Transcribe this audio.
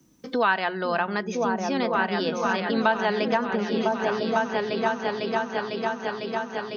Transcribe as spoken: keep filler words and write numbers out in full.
Effettuare allora una distinzione tra di esse in base al legante esistente, in base al legante allegate allegate allegate allegate